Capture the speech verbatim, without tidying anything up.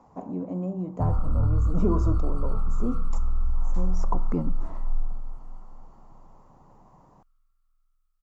but you and then you die for no reason, you also don't know. See? So Scorpion.